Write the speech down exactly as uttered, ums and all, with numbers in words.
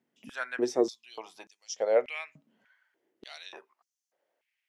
düzenlemesi hazırlıyoruz dedi Başkan Erdoğan. Yani